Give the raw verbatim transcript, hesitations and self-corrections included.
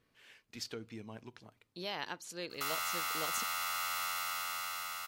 dystopia might look like. Yeah, absolutely. Lots of lots of